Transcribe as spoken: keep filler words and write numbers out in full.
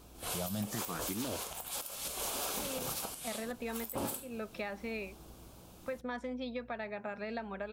Relativamente fácil, ¿no? Sí, es relativamente fácil, lo que hace pues más sencillo para agarrarle el amor a la